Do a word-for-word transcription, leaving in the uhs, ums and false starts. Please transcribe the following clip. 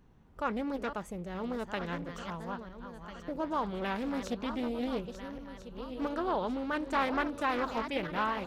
ก่อนที่มึงจะตัดสินใจว่ามึงจะแต่งงานกับเขาอะกูก็บอกมึงแล้วให้มึงคิดดีๆมึงก็บอกว่ามึงมั่นใจมั่นใจว่าเขาเปลี่ยนได้